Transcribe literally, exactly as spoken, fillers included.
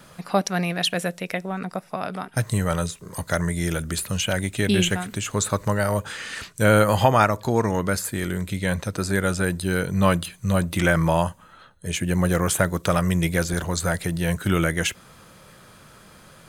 Meg hatvan éves vezetékek vannak a falban. Hát nyilván az akár még életbiztonsági kérdéseket is hozhat magával. Ha már a korról beszélünk, igen, tehát azért ez egy nagy, nagy dilemma, és ugye Magyarországot talán mindig ezért hozzák egy ilyen különleges